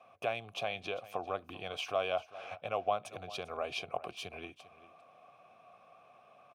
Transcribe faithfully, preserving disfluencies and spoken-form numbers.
game changer for rugby in Australia and a once-in-a-generation opportunity.